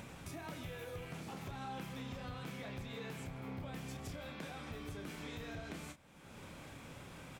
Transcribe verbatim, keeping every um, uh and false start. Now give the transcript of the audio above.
tell you about the young ideas, but you turn them into fears.